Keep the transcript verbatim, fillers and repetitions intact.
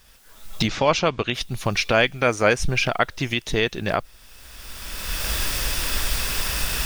Die Forscher berichten von steigender seismischer Aktivität in der